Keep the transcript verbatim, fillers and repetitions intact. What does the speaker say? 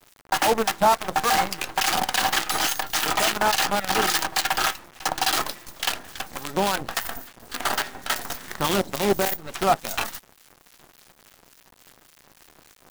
over the top of the frame. We're coming out from underneath. And we're going to lift the whole back of the truck up.